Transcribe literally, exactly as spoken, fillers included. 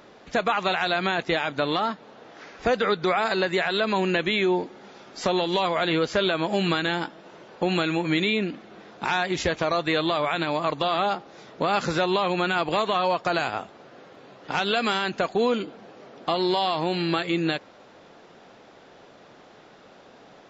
بعض العلامات يا عبد الله، فادعوا الدعاء الذي علمه النبي صلى الله عليه وسلم أمنا أم المؤمنين عائشة رضي الله عنها وأرضاها، وأخزى الله من أبغضها وقلاها. علمها أن تقول اللهم إنك